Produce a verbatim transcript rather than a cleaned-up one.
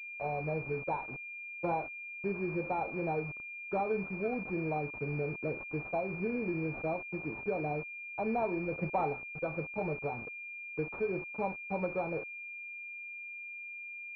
um, over that. But this is about, you know, going towards enlightenment, let's just say, healing yourself, because it's yellow, and knowing the Kabbalah is like a pomegranate. The tree of pom pomegranate